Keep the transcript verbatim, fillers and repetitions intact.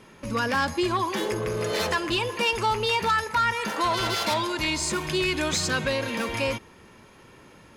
Al avión, también tengo miedo al barco, por eso quiero saber lo que